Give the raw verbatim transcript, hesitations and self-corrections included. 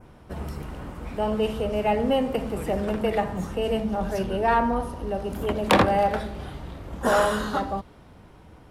donde generalmente, especialmente las mujeres, nos relegamos, lo que tiene que ver con la